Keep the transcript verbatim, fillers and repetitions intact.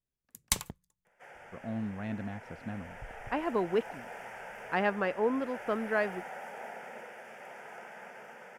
Your own random access memory. I have a wiki. I have my own little thumb drive.